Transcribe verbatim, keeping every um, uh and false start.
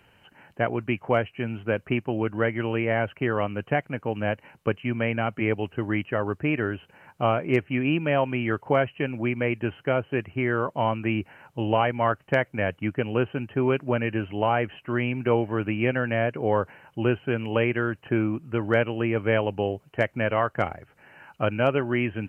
That would be questions that people would regularly ask here on the technical net, but you may not be able to reach our repeaters. Uh, if you email me your question, we may discuss it here on the LIMARC TechNet. You can listen to it when it is live streamed over the internet or listen later to the readily available TechNet archive. Another reason